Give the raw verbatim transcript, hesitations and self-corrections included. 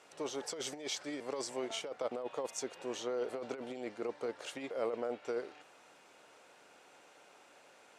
którzy coś wnieśli w rozwój świata, naukowcy, którzy wyodrębnili grupy krwi, elementy